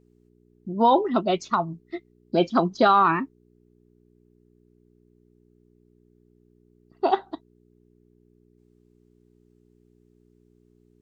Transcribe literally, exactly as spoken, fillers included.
Vốn là mẹ chồng, mẹ chồng cho hả?